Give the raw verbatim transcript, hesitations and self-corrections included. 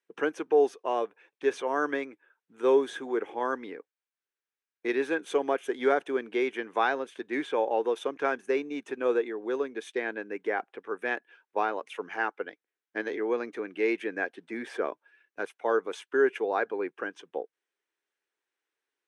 the principles of disarming those who would harm you. It isn't so much that you have to engage in violence to do so, although sometimes they need to know that you're willing to stand in the gap to prevent violence from happening, and that you're willing to engage in that to do so. That's part of a spiritual, I believe, principle.